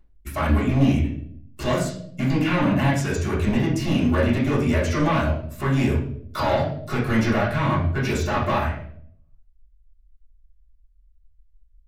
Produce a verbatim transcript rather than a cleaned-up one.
Find what you need. Plus, you can count on access to a committed team ready to go the extra mile for you. Call, click Grainger dot com, or just stop by.